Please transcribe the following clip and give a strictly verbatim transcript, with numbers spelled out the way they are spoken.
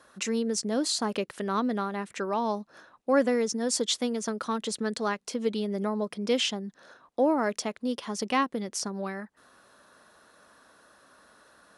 dream is no psychic phenomenon after all, or there is no such thing as unconscious mental activity in the normal condition, or our technique has a gap in it somewhere.